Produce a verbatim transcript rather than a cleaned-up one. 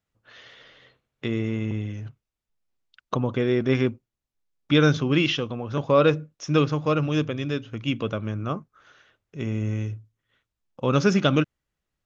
eh, como que de, de que pierden su brillo, como que son jugadores, siento que son jugadores muy dependientes de su equipo también, ¿no? Eh, o no sé si cambió.